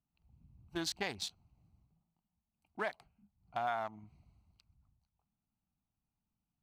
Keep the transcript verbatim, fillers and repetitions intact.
this case. Rick, um,